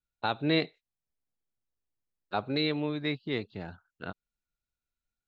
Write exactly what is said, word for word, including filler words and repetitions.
आपने आपने ये मूवी देखी है क्या?